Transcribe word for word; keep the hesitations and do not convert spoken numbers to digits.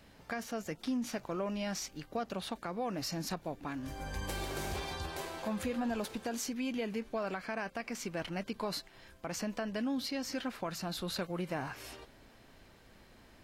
casas de quince colonias y cuatro socavones en Zapopan. Confirman el Hospital Civil y el D I F Guadalajara ataques cibernéticos, presentan denuncias y refuerzan su seguridad.